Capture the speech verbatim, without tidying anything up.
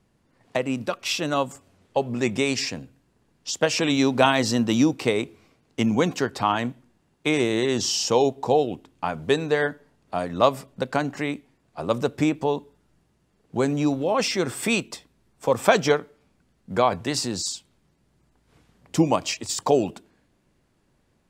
a reduction of obligation, especially you guys in the U K, in wintertime, it is so cold. I've been there. I love the country. I love the people. When you wash your feet for Fajr, God, this is too much. It's cold.